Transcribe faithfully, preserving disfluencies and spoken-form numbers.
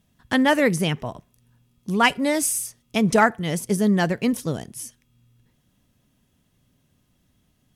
Another example, lightness and darkness is another influence.